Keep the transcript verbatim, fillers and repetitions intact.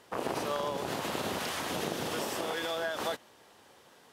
So, just so you know that fuck